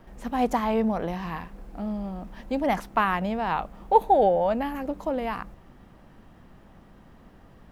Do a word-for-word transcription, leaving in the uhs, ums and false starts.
สบายใจไปหมดเลยค่ะเออยิ่งแผนกสปานี่แบบโอ้โหน่ารักทุกคนเลยอะ